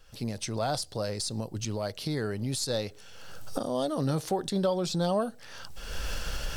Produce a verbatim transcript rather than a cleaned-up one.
looking at your last place and what would you like here? And you say, oh, I don't know, fourteen dollars an hour.